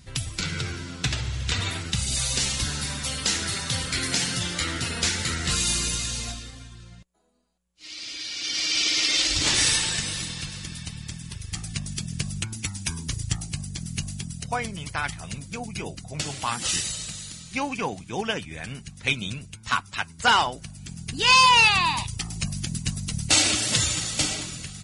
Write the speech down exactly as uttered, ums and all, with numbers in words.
欢迎您搭乘悠悠空中巴士，悠悠游乐园陪您啪啪照，耶！